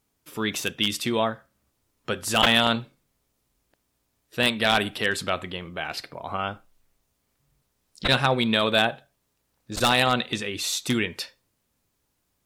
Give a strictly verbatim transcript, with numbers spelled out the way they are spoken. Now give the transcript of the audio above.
freaks that these two are. But Zion, thank God he cares about the game of basketball, huh? You know how we know that? Zion is a student